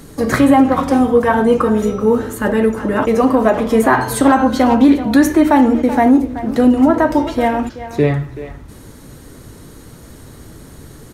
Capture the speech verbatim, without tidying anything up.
C'est très important, regardez comme il est beau, sa belle couleur. Et donc on va appliquer ça sur la paupière mobile de Stéphanie. Stéphanie, donne-moi ta paupière. Tiens.